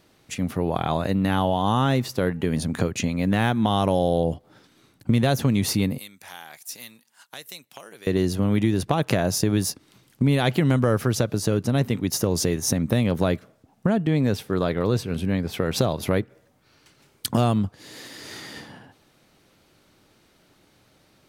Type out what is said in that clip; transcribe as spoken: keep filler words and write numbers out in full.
coaching for a while, and now I've started doing some coaching, and that model, I mean, that's when you see an impact. And I think part of it is when we do this podcast, it was, I mean, I can remember our first episodes, and I think we'd still say the same thing of like, we're not doing this for like our listeners, we're doing this for ourselves, right? Um,